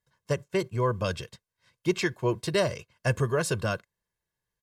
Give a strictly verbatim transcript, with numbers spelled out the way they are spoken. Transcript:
that fit your budget. Get your quote today at Progressive dot com.